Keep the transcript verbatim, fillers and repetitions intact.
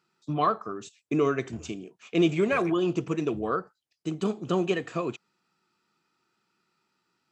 markers in order to continue. And if you're not willing to put in the work, then don't don't get a coach.